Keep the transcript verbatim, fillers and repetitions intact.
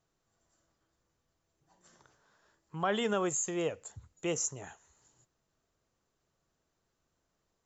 малиновый свет песня